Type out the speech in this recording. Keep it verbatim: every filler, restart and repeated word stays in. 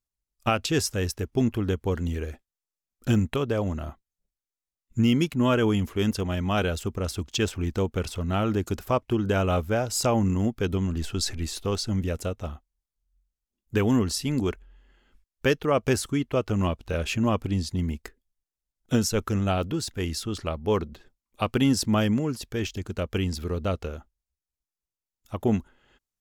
Acesta este punctul de pornire. Întotdeauna. Nimic nu are o influență mai mare asupra succesului tău personal decât faptul de a-L avea sau nu pe Domnul Iisus Hristos în viața ta. De unul singur, Petru a pescuit toată noaptea și nu a prins nimic. Însă când l-a adus pe Iisus la bord, a prins mai mulți pești decât a prins vreodată. Acum,